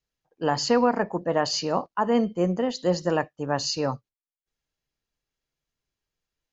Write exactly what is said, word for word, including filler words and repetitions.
La seua recuperació ha d'entendre's des de l'activació.